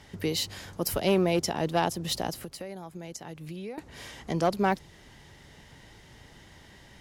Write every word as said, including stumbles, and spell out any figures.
is wat voor één meter uit water bestaat voor twee komma vijf meter uit wier. En dat maakt